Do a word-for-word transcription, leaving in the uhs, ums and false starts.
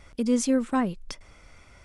It is your right.